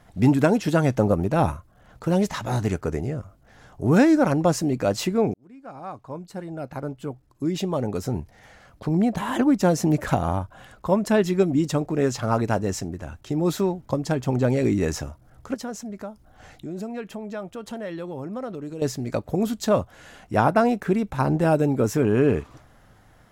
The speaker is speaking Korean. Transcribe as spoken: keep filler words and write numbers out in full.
민주당이 주장했던 겁니다. 그 당시 다 받아들였거든요. 왜 이걸 안 받습니까? 지금 우리가 검찰이나 다른 쪽 의심하는 것은 국민이 다 알고 있지 않습니까? 검찰 지금 이 정권에서 장악이 다 됐습니다. 김호수 검찰총장에 의해서. 그렇지 않습니까? 윤석열 총장 쫓아내려고 얼마나 노력을 했습니까? 공수처, 야당이 그리 반대하던 것을